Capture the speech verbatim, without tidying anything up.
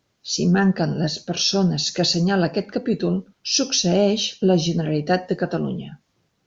Si manquen les persones que assenyala aquest capítol, succeeix la Generalitat de Catalunya.